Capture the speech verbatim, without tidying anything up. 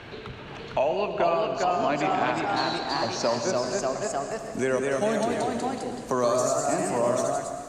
All of God's mighty acts are self-evident. They are appointed for us and for our